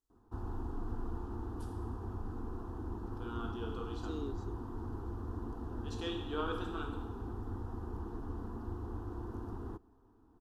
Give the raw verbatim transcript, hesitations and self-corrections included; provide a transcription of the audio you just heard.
Tener un antídoto risa. Sí, sí. Es que yo a veces me...